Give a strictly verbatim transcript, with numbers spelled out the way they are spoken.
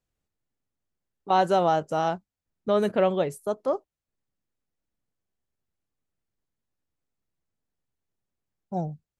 맞아, 맞아. 너는 그런 거 있어, 또? 어.